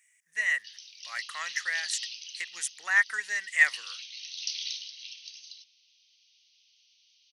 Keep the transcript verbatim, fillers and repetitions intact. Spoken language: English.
Then, by contrast, it was blacker than ever.